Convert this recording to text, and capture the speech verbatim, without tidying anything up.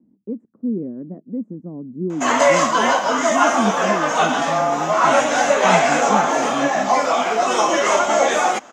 It's clear that this is all Julia's doing.